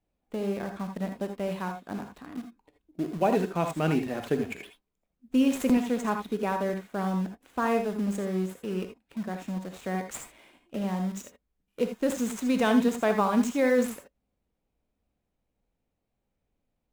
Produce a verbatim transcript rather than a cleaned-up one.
they are confident that they have enough time. Why does it cost money to have signatures? These signatures have to be gathered from five of Missouri's eight congressional districts, and if this is to be done just by volunteers,